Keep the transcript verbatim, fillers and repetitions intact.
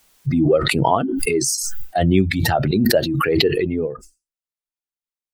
be working on is a new GitHub link that you created in your